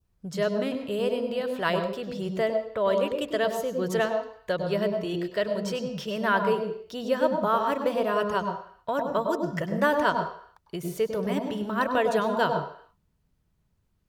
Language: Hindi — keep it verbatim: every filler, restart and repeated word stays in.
जब मैं एयर इंडिया फ्लाइट के भीतर टॉयलेट की तरफ से गुजरा, तब यह देखकर मुझे घिन आ गई कि यह बाहर बह रहा था और बहुत गंदा था। इससे तो मैं बीमार पड़ जाऊंगा।